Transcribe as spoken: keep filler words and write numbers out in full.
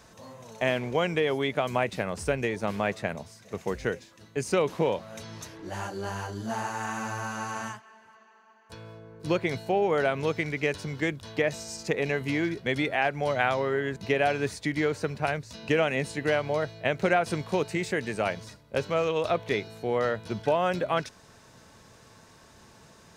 and one day a week on my channel, Sundays on my channels before church. It's so cool. La, la, la. Looking forward, I'm looking to get some good guests to interview, maybe add more hours, get out of the studio sometimes, get on Instagram more, and put out some cool t-shirt designs. That's my little update for the Bond Entrepreneur.